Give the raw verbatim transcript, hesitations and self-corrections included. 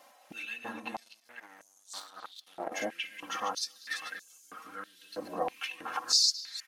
Attracted to tricycle type with very little rock clearance.